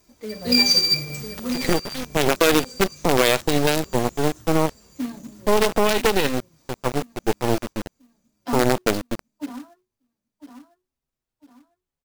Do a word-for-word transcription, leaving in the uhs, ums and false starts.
例えば選んでくれる。僕はリップの方が安いなと思って、その、ちょうどホワイトデーのかぶってて、その時期、そう思った時期。